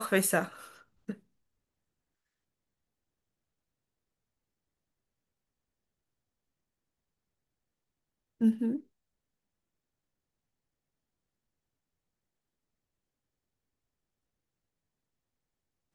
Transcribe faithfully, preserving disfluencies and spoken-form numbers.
fait ça. Mhm.